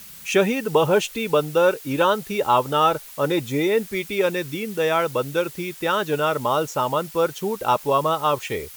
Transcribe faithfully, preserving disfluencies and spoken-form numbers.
શહીદ બહષ્ટી બંદર ઈરાનથી આવનાર અને જેએનપીટી અને દીનદયાળ બંદરથી ત્યાં જનાર માલસામાન પર છૂટ આપવામાં આવશે.